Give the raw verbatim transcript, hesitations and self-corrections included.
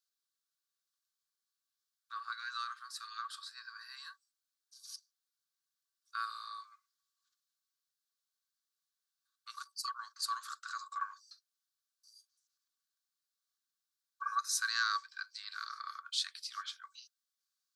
لو حاجة عايز أعرف نفسي وأغير شخصيتي تبقى هي ممكن تسرع تسرع في اتخاذ القرارات. القرارات السريعة بتأدي لأشياء كتير وحشة أوي.